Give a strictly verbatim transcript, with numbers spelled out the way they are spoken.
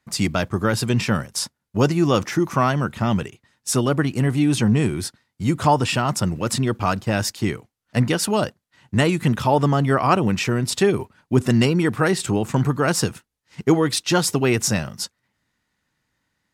To you by Progressive Insurance. Whether you love true crime or comedy, celebrity interviews or news, you call the shots on what's in your podcast queue. And guess what? Now you can call them on your auto insurance too with the Name Your Price tool from Progressive. It works just the way it sounds.